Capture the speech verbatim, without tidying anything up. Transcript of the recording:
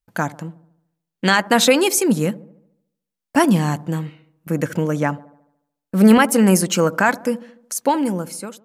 картам. На отношения в семье. Понятно, выдохнула я. Внимательно изучила карты, вспомнила все, что